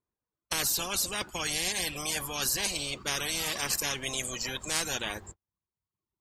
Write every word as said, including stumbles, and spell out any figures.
اساس و پایهی علمی واضحی برای اختربینی وجود ندارد.